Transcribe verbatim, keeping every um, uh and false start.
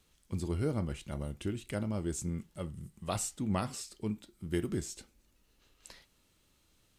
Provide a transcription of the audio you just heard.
Unsere Hörer möchten aber natürlich gerne mal wissen, was du machst und wer du bist.